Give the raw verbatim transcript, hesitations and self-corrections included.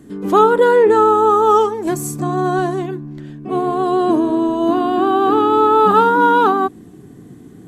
for the longest time. Oh,